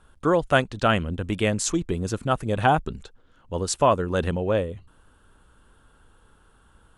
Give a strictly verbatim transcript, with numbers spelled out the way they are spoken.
Burl thanked Diamond and began sweeping as if nothing had happened, while his father led him away.